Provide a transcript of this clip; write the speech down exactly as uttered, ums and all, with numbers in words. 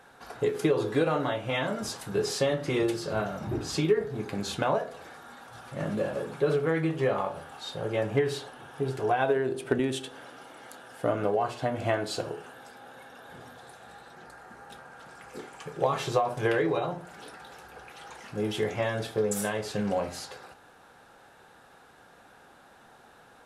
It feels good on my hands. The scent is um, cedar. You can smell it, and uh, it does a very good job. So again, here's here's the lather that's produced from the Wash Time hand soap. It washes off very well, leaves your hands feeling nice and moist.